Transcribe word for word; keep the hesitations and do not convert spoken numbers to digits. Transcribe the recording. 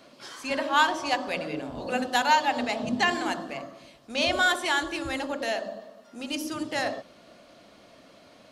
සියයට හාරසියක් වැඩි වෙනවා. ඔයගලන්ට දරා ගන්න බෑ, හිතන්නවත් බෑ. මේ මාසේ අන්තිම වෙනකොට මිනිස්සුන්ට